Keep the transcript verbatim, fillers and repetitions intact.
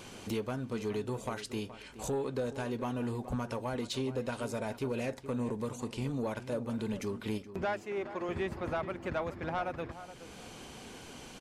دیوبند په جوړېدو خوښ دي خو د طالبانو له حکومت غواړي چې د دغه زراعتي ولایت په نورو برخو کې هم ورته بندونه جوړ کړي. داسې پروژې په زابل کې دا اوس په الحال د